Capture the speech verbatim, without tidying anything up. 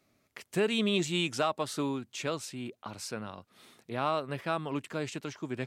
který míří k zápasu Chelsea Arsenal. Já nechám Luďka ještě trošku vydechnout.